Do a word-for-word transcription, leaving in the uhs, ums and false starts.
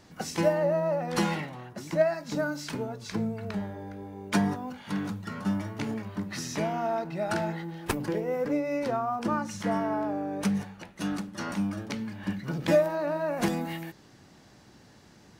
I said, I said just what you want, 'cause I got my baby on my side. But then